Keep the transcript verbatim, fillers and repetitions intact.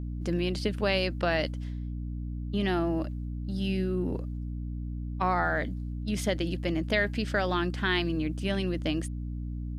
diminutive way, but, you know, you are, you said that you've been in therapy for a long time and you're dealing with things.